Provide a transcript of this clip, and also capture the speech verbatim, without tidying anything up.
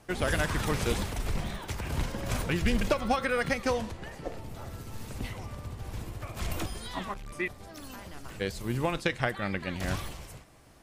So I can actually push this. But he's being double pocketed. I can't kill him. Okay, so we want to take high ground again here.